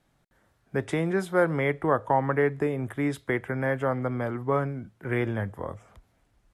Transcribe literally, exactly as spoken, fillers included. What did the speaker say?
The changes were made to accommodate the increased patronage on the Melbourne rail network.